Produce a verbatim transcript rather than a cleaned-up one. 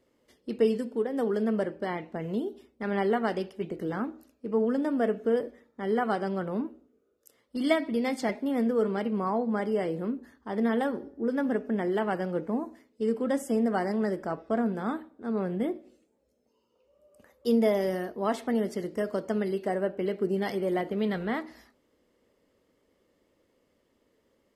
இப்போ இது கூட இந்த உளுந்தம்பருப்பு ஆட் பண்ணி நம்ம நல்லா வதக்கி விட்டுக்கலாம். இப்போ உளுந்தம்பருப்பு நல்லா வதங்கணும். இல்லை அப்படின்னா சட்னி வந்து ஒரு மாதிரி மாவு மாதிரி ஆயிரும். அதனால உளுந்தம்பருப்பு நல்லா வதங்கட்டும். இது கூட சேர்ந்து வதங்கினதுக்கு அப்புறம் தான் நம்ம வந்து இந்த வாஷ் பண்ணி வச்சிருக்க கொத்தமல்லி, கருவேப்பிலை, புதினா இது எல்லாத்தையுமே நம்ம